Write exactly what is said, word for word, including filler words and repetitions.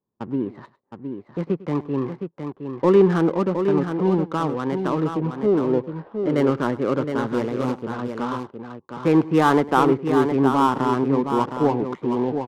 viisas, viisas. Ja sittenkin, ja sittenkin, olinhan odottanut olinhan niin kauan, että olisin hullu, ellen osaisi odottaa vielä jonkin aikaa. Sen sijaan, että alistyisin vaaraan joutua kuohuksiini.